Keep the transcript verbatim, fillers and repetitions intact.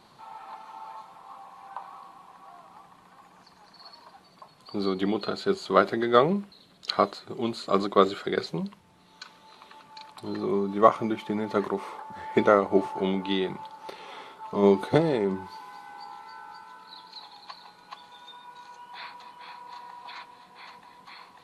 So, die Mutter ist jetzt weitergegangen, hat uns also quasi vergessen. So, die Wachen durch den Hinterhof, Hinterhof umgehen. Okay.